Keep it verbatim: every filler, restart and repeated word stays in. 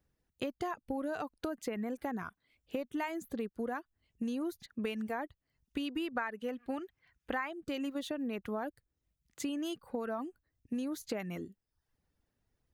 ᱮᱴᱟᱜ ᱯᱩᱨᱟᱹ ᱚᱠᱛᱚ ᱪᱮᱱᱮᱞ ᱠᱟᱱᱟ ᱦᱮᱰᱞᱟᱤᱱᱥ ᱛᱨᱤᱯᱩᱨᱟ, ᱱᱤᱭᱩᱡ ᱵᱷᱮᱱᱜᱟᱨᱰ, ᱯᱤᱵᱤ ᱵᱟᱨᱜᱮᱞ ᱯᱩᱱ, ᱯᱨᱟᱭᱤᱢ ᱴᱮᱞᱤᱵᱷᱤᱥᱚᱱ ᱱᱮᱴᱣᱟᱨᱠ, ᱪᱤᱱᱤ ᱠᱷᱳᱨᱚᱸᱜ, ᱱᱤᱭᱩᱡ ᱪᱮᱱᱮᱞ ᱾